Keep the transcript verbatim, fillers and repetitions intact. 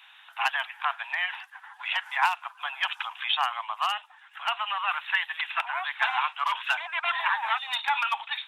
على رقاب الناس ويحب يعاقب من يفطر في شهر رمضان، بغض النظر السيد اللي فطر اللي كان عنده رخصه. خليني نكمل ما قلتش